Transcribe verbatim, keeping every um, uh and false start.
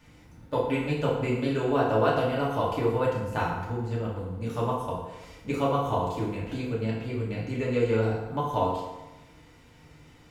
ตกดินไม่ตกดินไม่รู้อ่ะแต่ว่าตอนนี้เราขอคิวเขาไปถึงสามทุ่มใช่ไหมมึงนี่เขามาขอนี่เขามาขอคิวเนี่ยพี่คนเนี้ยพี่คนเนี้ยที่เรื่องเยอะๆมาขอ